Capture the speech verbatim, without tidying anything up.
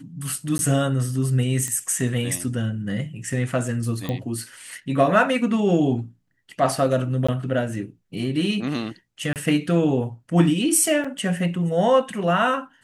dos, dos anos, dos meses que você vem Sim, estudando, né? E que você vem fazendo os outros sim. concursos. Igual meu amigo do que passou agora no Banco do Brasil. Ele Uhum. tinha feito polícia, tinha feito um outro lá.